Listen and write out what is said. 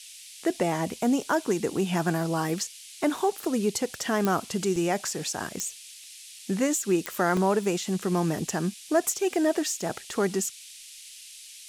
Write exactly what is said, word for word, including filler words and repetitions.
the bad, and the ugly that we have in our lives, and hopefully you took time out to do the exercise. This week, for our motivation for momentum, let's take another step toward dis-